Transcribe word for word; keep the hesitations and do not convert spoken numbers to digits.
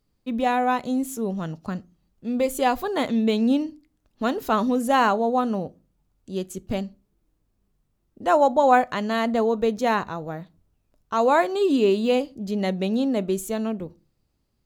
biara insiw hwan kwan. Mbesiafo na mbenyin hwan fa hoze a wowo no yetipen. Da wobowar ana da wobeja awar. Awar ni yeye gina benyin na besia no do.